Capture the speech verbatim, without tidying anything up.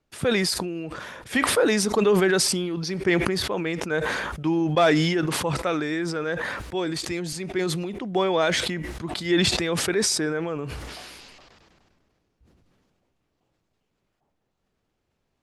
Feliz com. Fico feliz quando eu vejo assim o desempenho, principalmente, né, do Bahia, do Fortaleza, né? Pô, eles têm uns desempenhos muito bons, eu acho que pro que eles têm a oferecer, né, mano?